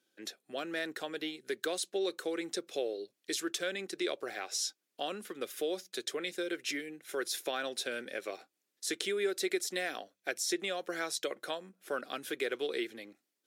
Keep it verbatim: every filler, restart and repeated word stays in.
And one-man comedy The Gospel According to Paul is returning to the Opera House, on from the fourth to twenty-third of June for its final term ever. Secure your tickets now at sydney opera house dot com for an unforgettable evening.